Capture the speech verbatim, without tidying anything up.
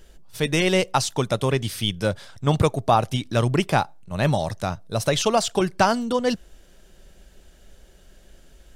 Fedele ascoltatore di Feed, non preoccuparti, la rubrica non è morta, la stai solo ascoltando nel